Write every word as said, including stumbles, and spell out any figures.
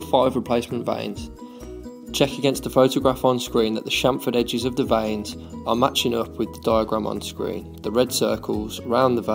five replacement vanes. Check against the photograph on screen that the chamfered edges of the vanes are matching up with the diagram on screen. The red circles around the